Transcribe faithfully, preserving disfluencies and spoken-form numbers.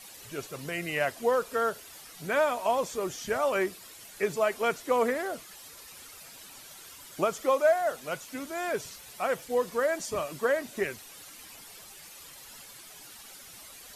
just a maniac worker. Now also Shelley is like, let's go here. Let's go there. Let's do this. I have four grandson, grandkids.